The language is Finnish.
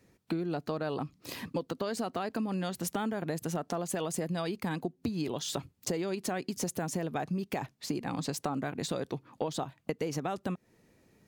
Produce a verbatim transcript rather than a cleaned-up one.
Kyllä, todella. Mutta toisaalta aika moni noista standardeista saattaa olla sellaisia, että ne on ikään kuin piilossa. Se ei ole itse, itsestään selvää, että mikä siinä on se standardisoitu osa. Että ei se välttämättä